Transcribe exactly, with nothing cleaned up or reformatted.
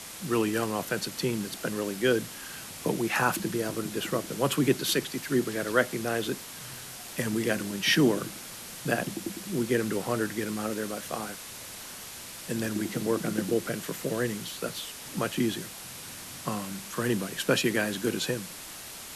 really young offensive team that's been really good, but we have to be able to disrupt them. Once we get to sixty-three, we got to recognize it, and we got to ensure that we get them to one hundred, get them out of there by five, and then we can work on their bullpen for four innings. That's much easier um, for anybody, especially a guy as good as him.